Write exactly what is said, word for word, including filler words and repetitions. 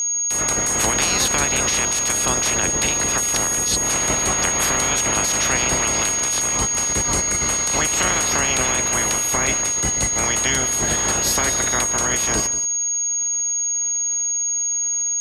For these fighting ships to function at peak performance, their crews must train relentlessly. We try to train like we would fight when we do cyclic operations.